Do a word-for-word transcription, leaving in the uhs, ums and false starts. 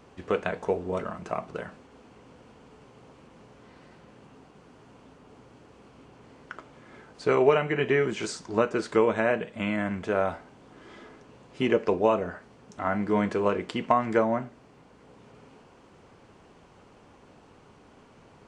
You put that cold water on top of there. So what I'm going to do is just let this go ahead and uh, heat up the water. I'm going to let it keep on going.